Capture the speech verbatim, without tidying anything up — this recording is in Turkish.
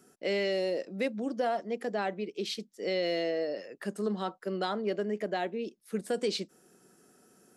Ee, ve burada ne kadar bir eşit e, katılım hakkından ya da ne kadar bir fırsat eşit